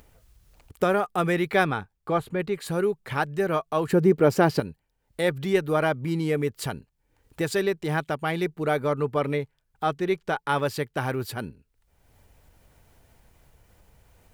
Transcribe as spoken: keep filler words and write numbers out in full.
तर अमेरिकामा कस्मेटिक्सहरू खाद्य र औषधि प्रशासन, एफडिएद्वारा विनियमित छन्, त्यसैले त्यहाँ तपाईँले पुरा गर्नुपर्ने अतिरिक्त आवश्यकताहरू छन्।